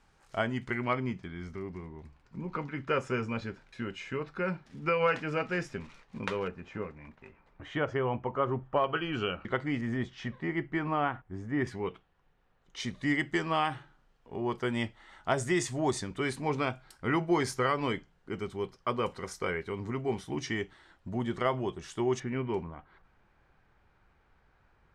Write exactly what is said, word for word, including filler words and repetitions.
они примагнитились друг к другу. Ну, комплектация, значит, все четко. Давайте затестим. Ну, давайте черненький. Сейчас я вам покажу поближе. Как видите, здесь четыре пина. Здесь вот четыре пина. Вот они. А здесь восемь. То есть можно любой стороной этот вот адаптер ставить. Он в любом случае будет работать, что очень удобно.